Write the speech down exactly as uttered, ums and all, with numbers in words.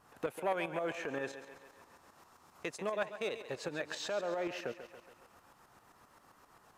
The flowing motion is, it's not a hit, it's an acceleration.